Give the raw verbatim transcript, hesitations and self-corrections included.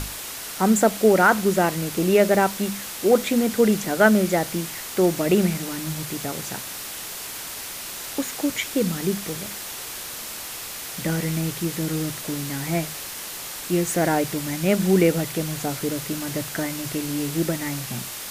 हम सबको रात गुजारने के लिए अगर आपकी ओरछी में थोड़ी जगह मिल जाती तो बड़ी मेहरबानी होती ताऊ साहब। उस कोठरी के मालिक बोले, डरने की जरूरत कोई ना है, ये सराय तो मैंने भूले भटके मुसाफिरों की मदद करने के लिए ही बनाए हैं।